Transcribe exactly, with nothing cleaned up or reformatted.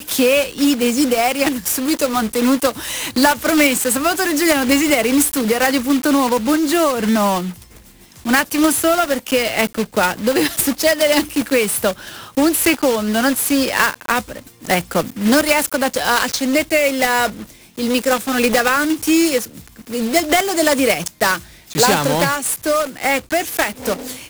che i Desideri hanno subito mantenuto la promessa. Salvatore Giuliano, Desideri in studio a Radio Punto Nuovo, buongiorno. Un attimo solo perché ecco qua, doveva succedere anche questo. Un secondo, non si a- apre. Ecco, non riesco ad acc- accendete il, il microfono lì davanti. Il bello della diretta. Ci L'altro siamo? tasto è perfetto.